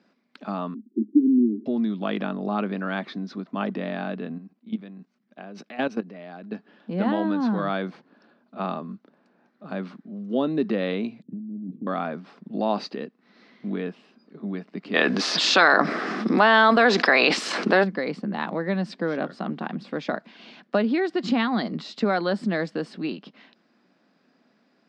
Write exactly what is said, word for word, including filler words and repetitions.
um, a whole new light on a lot of interactions with my dad, and even as as a dad, yeah. the moments where I've um, I've won the day, where I've lost it with with the kids. Sure. Well, there's grace. There's grace in that. We're going to screw it sure. up sometimes, for sure. But here's the challenge to our listeners this week.